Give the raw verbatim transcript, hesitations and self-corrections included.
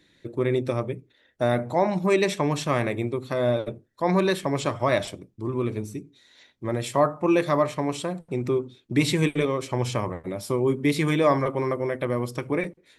করে নিতে হবে। আহ, কম হইলে সমস্যা হয় না, কিন্তু খা- কম হইলে সমস্যা হয়, আসলে ভুল বলে ফেলছি। মানে শর্ট পড়লে খাবার সমস্যা, কিন্তু বেশি হইলেও সমস্যা হবে না। সো ওই বেশি হইলেও আমরা কোনো না কোনো একটা ব্যবস্থা করে